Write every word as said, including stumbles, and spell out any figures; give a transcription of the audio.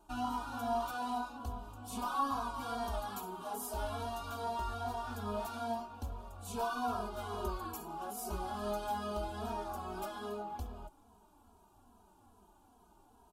Jana